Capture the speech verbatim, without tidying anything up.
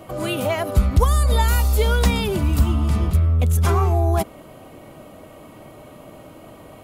We have one life to live. It's always